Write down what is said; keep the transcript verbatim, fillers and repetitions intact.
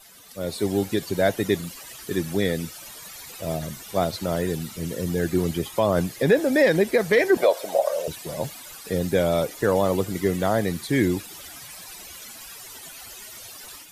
Uh, so we'll get to that. They did they did win uh, last night, and, and, and they're doing just fine. And then the men, they've got Vanderbilt tomorrow as well. And uh, Carolina looking to go nine and two.